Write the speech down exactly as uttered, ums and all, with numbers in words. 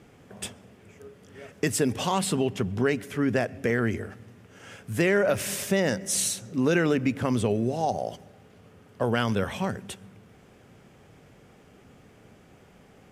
It's impossible to break through that barrier. Their offense literally becomes a wall around their heart.